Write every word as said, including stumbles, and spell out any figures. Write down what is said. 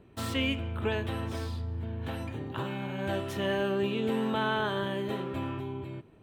Secrets, and I'll tell you mine.